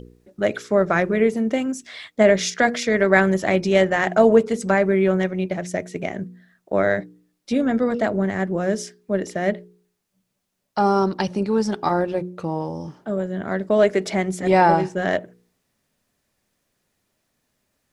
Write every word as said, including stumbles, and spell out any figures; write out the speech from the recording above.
like for vibrators and things that are structured around this idea that, oh, with this vibrator, you'll never need to have sex again. Or do you remember what that one ad was? What it said? Um, I think it was an article. Oh, it was an article? Like the ten sex yeah. toys that...